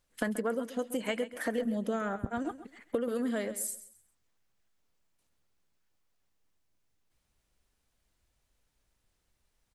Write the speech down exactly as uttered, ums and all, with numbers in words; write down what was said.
فانت برضه هتحطي حاجة تخلي الموضوع فاهمة كله بيقوم يهيص.